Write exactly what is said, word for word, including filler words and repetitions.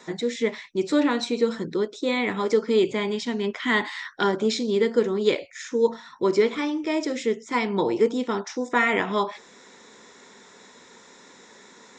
就是你坐上去就很多天，然后就可以在那上面看呃迪士尼的各种演出。我觉得它应该就是在某一个地方出发，然后